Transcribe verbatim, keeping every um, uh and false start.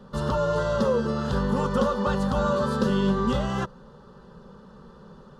Гудок батьковський не